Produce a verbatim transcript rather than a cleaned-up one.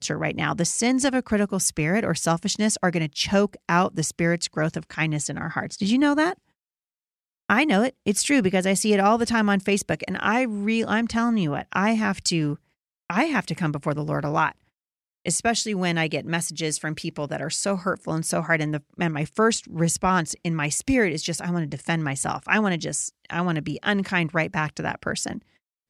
right now. The sins of a critical spirit or selfishness are going to choke out the Spirit's growth of kindness in our hearts. Did you know that? I know it. It's true because I see it all the time on Facebook. And I re- I'm telling you what, I have to, I have to come before the Lord a lot, especially when I get messages from people that are so hurtful and so hard. And, the, and my first response in my spirit is just, I want to defend myself. I want to just, I want to be unkind right back to that person.